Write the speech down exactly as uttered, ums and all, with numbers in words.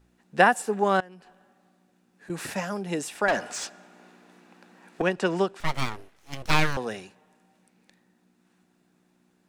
That's the one who found his friends, went to look for them in Galilee.